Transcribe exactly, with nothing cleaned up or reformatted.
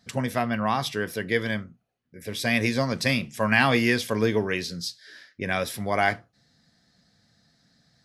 twenty-five man roster if they're giving him, if they're saying he's on the team. For now, he is for legal reasons, you know, it's from what I